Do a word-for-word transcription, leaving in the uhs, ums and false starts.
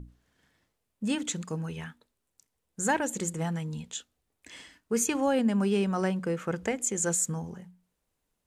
Дівчинко моя, зараз різдвяна ніч. Усі воїни моєї маленької фортеці заснули.